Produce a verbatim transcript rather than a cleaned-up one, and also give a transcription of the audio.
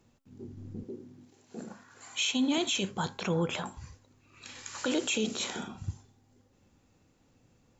Щенячий патруль. Включить.